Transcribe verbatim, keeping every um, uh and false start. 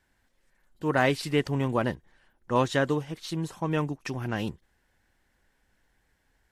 또 라이시 대통령과는 러시아도 핵심 서명국 중 하나인